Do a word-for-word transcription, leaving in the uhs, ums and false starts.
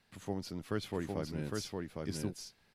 performance in the first forty-five minutes. In the first forty-five is minutes. The